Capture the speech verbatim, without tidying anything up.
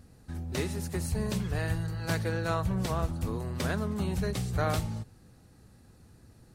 This is kissing man like a long walk home when the music stops.